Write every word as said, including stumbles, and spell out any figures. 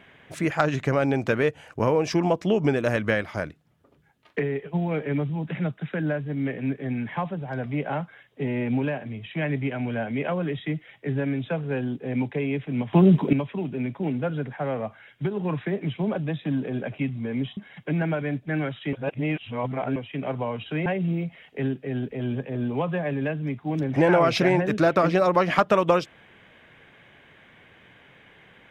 في حاجة كمان ننتبه، وهو شو المطلوب من الأهل بهاي الحالة. هو مضبوط، احنا الطفل لازم نحافظ على بيئة ملائمة. شو يعني بيئة ملائمة؟ أول إشي إذا بنشغل مكيف المفروض المفروض إن يكون درجة الحرارة بالغرفة مش مهم قديش الأكيد، مش إنما بين اثنين وعشرين وعشرين أربعة وعشرين. هاي هي ال ال ال الوضع اللي لازم يكون اثنين وعشرين ثلاثة وعشرين أربعة وعشرين حتى لو درجة